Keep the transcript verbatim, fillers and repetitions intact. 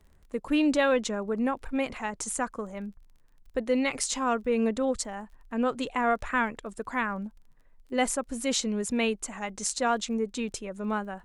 The Queen Dowager would not permit her to suckle him, but the next child being a daughter, and not the heir apparent of the crown, less opposition was made to her discharging the duty of a mother.